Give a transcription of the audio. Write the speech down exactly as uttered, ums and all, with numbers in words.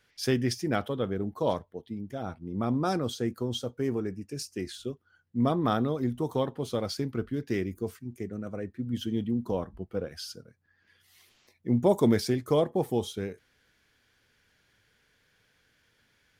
sei destinato ad avere un corpo, ti incarni. Man mano sei consapevole di te stesso, man mano il tuo corpo sarà sempre più eterico finché non avrai più bisogno di un corpo per essere. È un po' come se il corpo fosse